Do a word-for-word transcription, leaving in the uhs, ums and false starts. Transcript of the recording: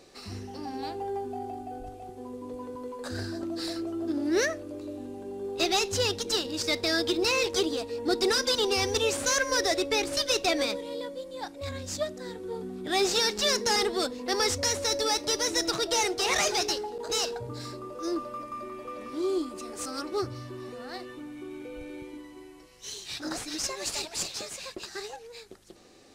Evet çekici, işte tağırına el giriye. Matına beni emrir sormadı, de persiv edeme. Rajyo tar bu. Rajyo tar bu. Ama şkassa duvat gibi zatı kukarım ki her ayfedi. Ne? İyi, can sor bu. Nasıl bir şey?